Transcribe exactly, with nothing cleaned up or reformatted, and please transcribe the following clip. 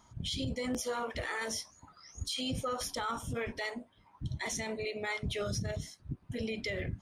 She then served as Chief of Staff for then Assemblyman Joseph Pillitter.